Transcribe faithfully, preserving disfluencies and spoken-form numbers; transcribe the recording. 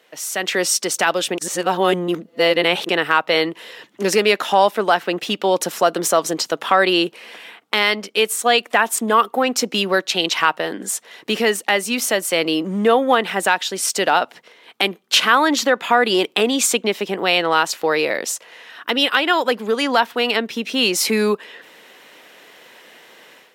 a centrist establishment is going to happen. There's going to be a call for left-wing people to flood themselves into the party. And it's like, that's not going to be where change happens. Because as you said, Sandy, no one has actually stood up and challenged their party in any significant way in the last four years. I mean, I know like really left-wing M P Ps who